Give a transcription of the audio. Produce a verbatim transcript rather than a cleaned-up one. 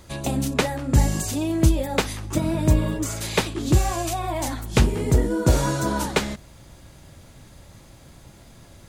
And the material things, yeah, you are.